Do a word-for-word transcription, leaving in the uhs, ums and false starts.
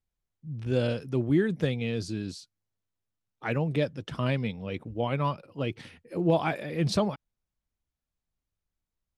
the the weird thing is is I don't get the timing. Like, why not? Like, well, I and some